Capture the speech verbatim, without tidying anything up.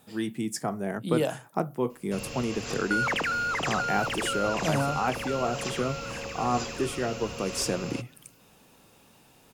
repeats come there. But yeah. I'd book, you know, twenty to thirty uh, at the show. Uh-huh. I feel at the show. Um, this year I booked like seventy.